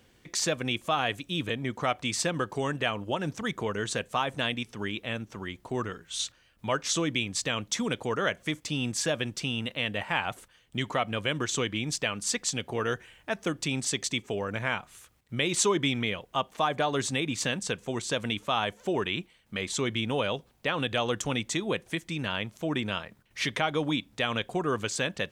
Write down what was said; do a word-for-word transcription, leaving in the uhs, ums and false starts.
seventy-five even. New crop December corn down one and three quarters at five ninety-three and three quarters. March soybeans down two and a quarter at fifteen seventeen and a half. New crop November soybeans down six and a quarter at thirteen sixty-four and a half. May soybean meal up five dollars and eighty cents at four seventy-five forty. May soybean oil down one dollar twenty-two at fifty-nine forty-nine. Chicago wheat down a quarter of a cent at